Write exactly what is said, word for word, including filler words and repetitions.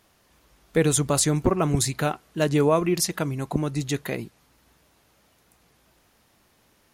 Pero su pasión por la música la llevó a abrirse camino como disc jockey.